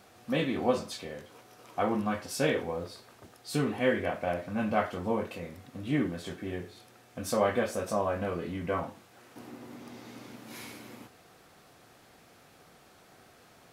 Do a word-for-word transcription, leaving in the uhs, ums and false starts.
Maybe it wasn't scared. I wouldn't like to say it was. Soon Harry got back, and then Doctor Lloyd came, and you, Mister Peters. And so I guess that's all I know that you don't.